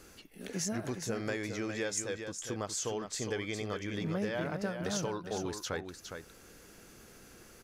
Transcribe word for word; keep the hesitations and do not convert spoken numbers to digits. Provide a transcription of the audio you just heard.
You put, uh, maybe you just uh, put too much salt in the beginning, or you leave it there. The salt always tried.